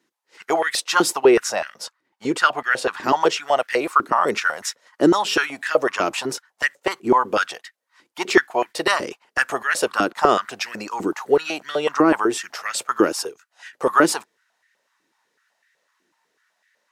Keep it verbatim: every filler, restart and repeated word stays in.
It works just the way it sounds. You tell Progressive how much you want to pay for car insurance, and they'll show you coverage options that fit your budget. Get your quote today at Progressive dot com to join the over twenty-eight million drivers who trust Progressive. Progressive